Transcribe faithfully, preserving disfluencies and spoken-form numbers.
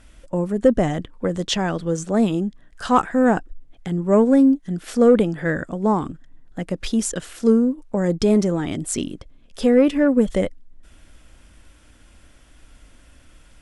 over the bed where the child was laying, caught her up, and rolling and floating her along like a piece of flue or a dandelion seed, carried her with it